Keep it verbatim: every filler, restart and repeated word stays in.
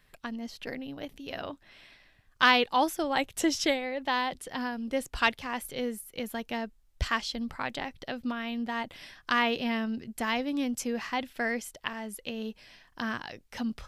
on this journey with you. I'd also like to share that um, this podcast is is like a passion project of mine that I am diving into headfirst as a uh, complete